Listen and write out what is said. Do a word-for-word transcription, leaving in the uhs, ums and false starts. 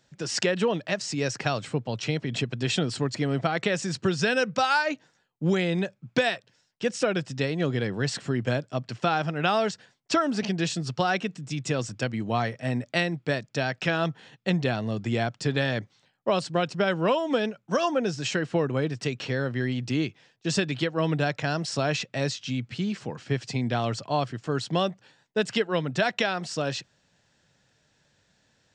The schedule and F C S College Football Championship edition of the Sports Gambling Podcast is presented by WynnBET. Get started today and you'll get a risk-free bet up to five hundred dollars. Terms and conditions apply. Get the details at W Y N N bet dot com and download the app today. We're also brought to you by Roman. Roman is the straightforward way to take care of your E D. Just head to get roman dot com slash S G P for fifteen dollars off your first month. That's get roman dot com slash